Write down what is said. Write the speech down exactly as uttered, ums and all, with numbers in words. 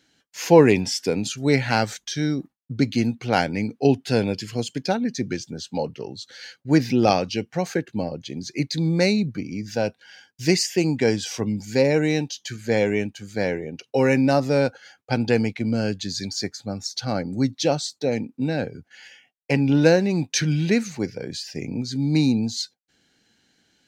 For instance, we have to begin planning alternative hospitality business models with larger profit margins. It may be that this thing goes from variant to variant to variant, or another pandemic emerges in six months' time. We just don't know. And learning to live with those things means